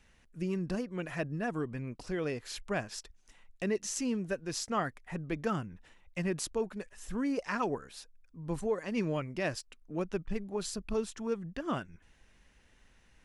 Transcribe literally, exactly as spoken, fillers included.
The indictment had never been clearly expressed, and it seemed that the Snark had begun and had spoken three hours before anyone guessed what the pig was supposed to have done.